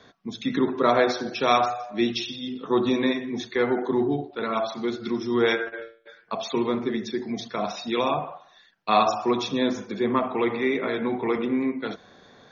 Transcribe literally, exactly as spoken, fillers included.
Mužský kruh Praha je součást větší rodiny mužského kruhu, která v sobě sdružuje absolventy výcviku Mužská síla a společně s dvěma kolegy a jednou kolegyní